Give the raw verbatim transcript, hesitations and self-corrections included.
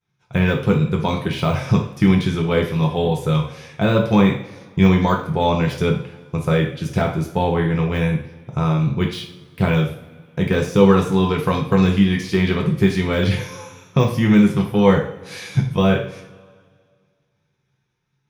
I ended up putting the bunker shot up two inches away from the hole. So at that point, you know, we marked the ball and understood once I just tapped this ball, we're going to win, um, which kind of, I guess, sobered us a little bit from, from the heated exchange about the pitching wedge a few minutes before. But